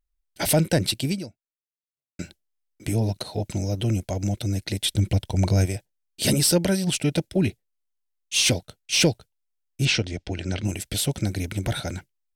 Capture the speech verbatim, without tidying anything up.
А фонтанчики видел? Биолог хлопнул ладонью по обмотанной клетчатым платком голове. Я не сообразил, что это пули. Щелк, щелк. Еще две пули нырнули в песок на гребне бархана.